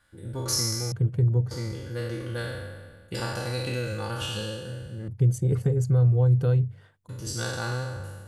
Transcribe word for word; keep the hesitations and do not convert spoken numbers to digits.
بوكسينج، ممكن كيك بوكسينج، لا دي ولا في حتى حاجة كده معرفش، يمكن سي اسمها مواي تاي، كنت سمعت عنها.